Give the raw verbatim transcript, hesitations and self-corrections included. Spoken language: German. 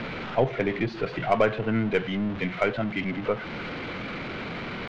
Auffällig ist, dass die Arbeiterinnen der Bienen den Faltern gegenüber